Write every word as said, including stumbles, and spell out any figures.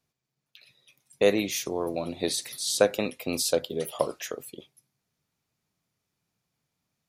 Eddie Shore won his second consecutive Hart Trophy.